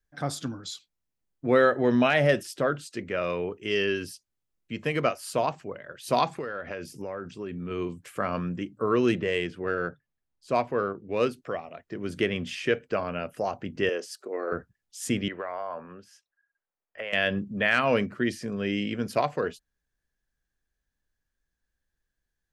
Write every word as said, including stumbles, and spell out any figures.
customers. Where, where my head starts to go is, if you think about software, software has largely moved from the early days where software was product. It was getting shipped on a floppy disk or C D ROMs. And now increasingly, even software is